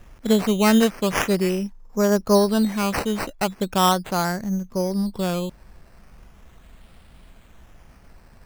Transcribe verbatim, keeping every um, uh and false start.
It is a wonderful city, where the golden houses of the gods are in the golden grove.